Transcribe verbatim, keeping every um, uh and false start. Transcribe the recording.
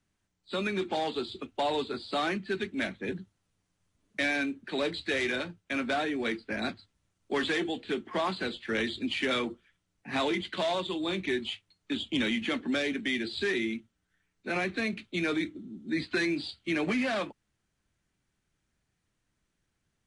something that follows a, follows a scientific method and collects data and evaluates that, or is able to process trace and show how each causal linkage is, you know, you jump from A to B to C, then I think, you know, the, these things, you know, we have